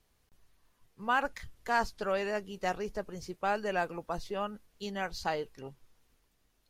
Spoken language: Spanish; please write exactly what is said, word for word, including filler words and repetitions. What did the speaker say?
Mark Castro era el guitarrista principal de la agrupación Inner Circle.